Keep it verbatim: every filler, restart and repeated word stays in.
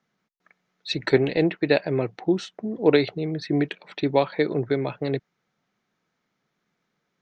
Sie können entweder einmal pusten oder ich nehme Sie mit auf die Wache und wir machen eine